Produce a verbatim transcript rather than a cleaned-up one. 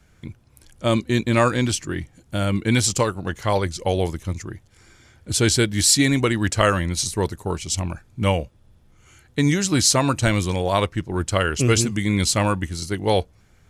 Um, in, in our industry, um, and this is talking to my colleagues all over the country. And so I said, do you see anybody retiring? This is throughout the course of summer. No. And usually summertime is when a lot of people retire, especially mm-hmm. the beginning of summer, because they think, well,